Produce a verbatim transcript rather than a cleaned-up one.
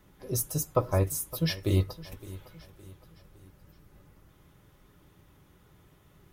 ist es bereits zu spät.